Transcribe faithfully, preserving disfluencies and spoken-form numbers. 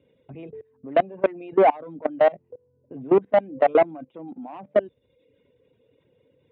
வகையில் விலங்குகள் மீது ஆர்வம் கொண்ட ஜூசன் டெல்லம் மற்றும் மார்சல்